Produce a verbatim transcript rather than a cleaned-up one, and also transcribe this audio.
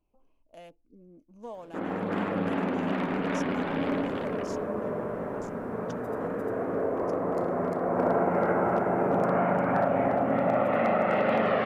eh, mh, volano